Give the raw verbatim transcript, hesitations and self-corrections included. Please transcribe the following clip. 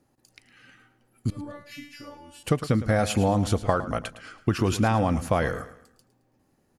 The route she chose took them past Long's apartment, which was now on fire.